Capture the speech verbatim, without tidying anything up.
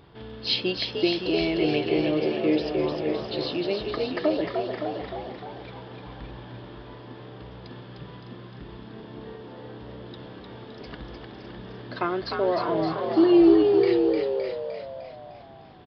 Cheek, sink in and make your nose appear smaller, just using the same color. Contour on fleek.